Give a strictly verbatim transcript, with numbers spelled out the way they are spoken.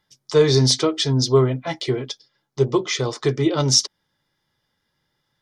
If those instructions were inaccurate, the bookshelf could be unstable.